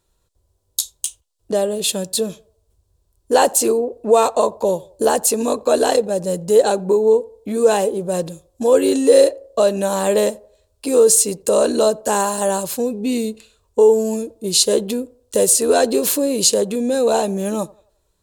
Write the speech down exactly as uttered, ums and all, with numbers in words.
Direction two. Láti wa ọkọ̀ láti Mọ́kọ́lá Ìbàdàn dé Agbowo U I Ìbàdàn, mórí lé ọ̀nà Ààrẹ kí o sì tọ́ lọ tààrà fún bíi ogún ìṣẹ́jú, tẹ̀síwájú fún ìṣẹ́jú mẹ́wàá mìíràn.